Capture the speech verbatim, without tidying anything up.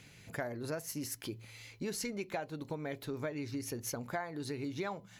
Carlos Assis. E o Sindicato do Comércio Varejista de São Carlos e região